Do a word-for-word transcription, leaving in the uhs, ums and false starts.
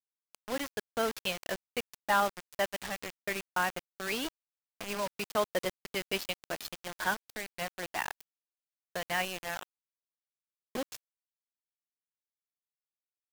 What is the quotient of six thousand seven hundred thirty-five and three? And you won't be told that it's a division question. You'll have to remember that. So now you know.